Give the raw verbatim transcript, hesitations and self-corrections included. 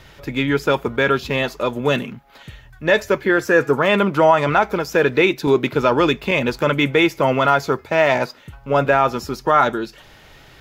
to give yourself a better chance of winning. Next up here it says the random drawing. I'm not going to set a date to it because I really can't. It's going to be based on when I surpass one thousand subscribers.